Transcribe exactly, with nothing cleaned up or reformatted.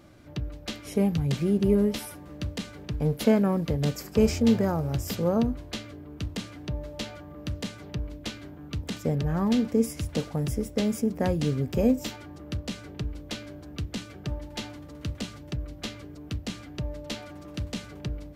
share my videos, and turn on the notification bell as well. So now this is the consistency that you will get.